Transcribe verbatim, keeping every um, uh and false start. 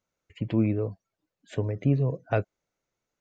destituido, sometido a